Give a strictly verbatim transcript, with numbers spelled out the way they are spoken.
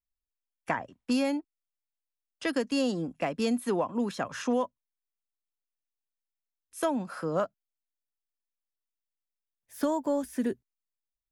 改编。这个电影改编自网络小说。综合。総合する。